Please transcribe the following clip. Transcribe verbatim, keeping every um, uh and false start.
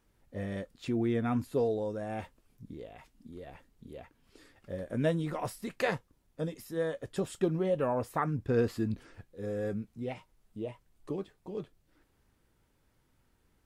Uh, Chewie and Han Solo there. Yeah, yeah, yeah. Uh, and then you got a sticker, and it's uh, a Tusken Raider or a sand person. Um, yeah, yeah, good, good.